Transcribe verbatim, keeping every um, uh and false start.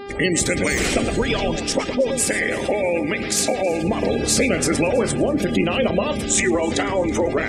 Instantly, the pre-owned truck won't sail. All makes, all models. Payments as low as one hundred fifty-nine dollars a month. Zero down program.